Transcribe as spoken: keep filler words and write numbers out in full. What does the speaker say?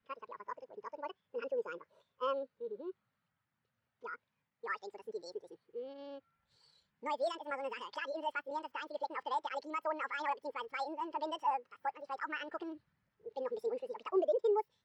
Ich habe die auch was ausgedrückt, wo ich nicht ausdrücken wollte. Eine Handschuhe nicht sein. Ähm, mhm. Ja. Ja, ich denke so, das sind die wesentlichen. Mhm. Neuseeland ist immer so eine Sache. Klar, die Insel ist faszinierend, das ist der einzige Flecken auf der Welt, der alle Klimazonen auf eine oder beziehungsweise zwei Inseln verbindet. Äh, das sollte man sich vielleicht auch mal angucken. Ich bin noch ein bisschen unschlüssig, ob ich da unbedingt hin muss.